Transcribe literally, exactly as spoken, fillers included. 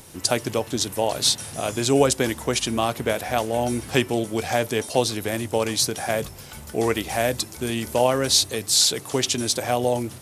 Take the doctor's advice. Uh, there's always been a question mark about how long people would have their positive antibodies that had already had the virus. It's a question as to how long